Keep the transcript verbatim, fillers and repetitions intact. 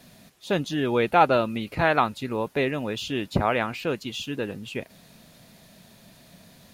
甚至伟大的米开朗基罗被认为是桥梁设计师的人选。